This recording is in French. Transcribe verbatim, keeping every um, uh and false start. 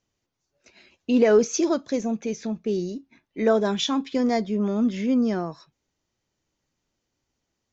Il a aussi représenté son pays lors d'un championnat du monde junior.